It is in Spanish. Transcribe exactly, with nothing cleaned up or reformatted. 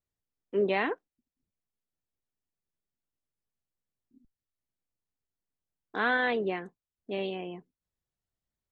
¿Ya? Ah, ya. Ya, ya, ya.